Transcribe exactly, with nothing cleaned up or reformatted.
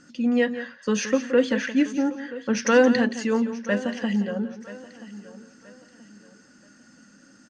Richtlinie soll Schlupflöcher schließen und Steuerhinterziehung besser verhindern.